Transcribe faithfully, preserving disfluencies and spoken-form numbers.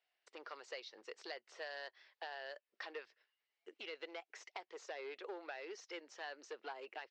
in conversations. It's led to uh, kind of, you know, the next episode almost, in terms of like, I